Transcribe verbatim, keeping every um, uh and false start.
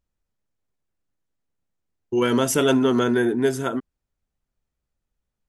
ومثلا ما ن- نزهق